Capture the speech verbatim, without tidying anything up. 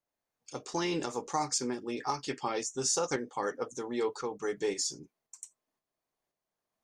A plain of approximately occupies the southern part of the Rio Cobre basin.